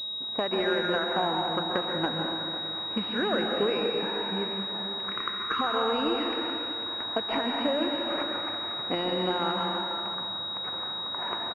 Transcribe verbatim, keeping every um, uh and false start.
Said you're in their home for Christmas. He's really sweet. He's cuddly, attentive, and uh,